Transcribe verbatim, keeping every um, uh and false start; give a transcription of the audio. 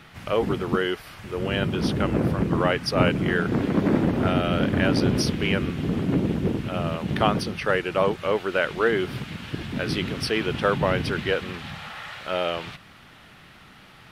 over the roof. The wind is coming from the right side here uh, as it's being uh, concentrated o over that roof. As you can see, the turbines are getting um,